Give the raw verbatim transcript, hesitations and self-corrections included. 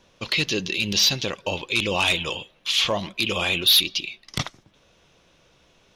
Located in the center of Iloilo from Iloilo City.